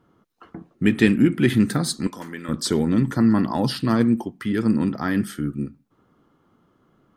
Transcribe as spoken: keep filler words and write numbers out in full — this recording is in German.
Mit den üblichen Tastenkombinationen kann man ausschneiden, kopieren und einfügen.